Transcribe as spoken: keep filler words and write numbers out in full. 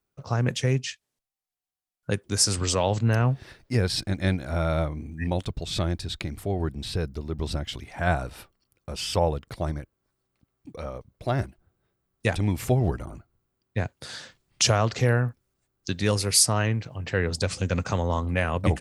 climate change? Like this is resolved now? Yes, and, and um, multiple scientists came forward and said the Liberals actually have a solid climate uh, plan yeah. to move forward on. Yeah. Childcare, the deals are signed. Ontario is definitely going to come along now because